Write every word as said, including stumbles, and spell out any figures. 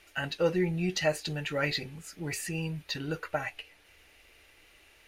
and other New Testament writings were seen to look back.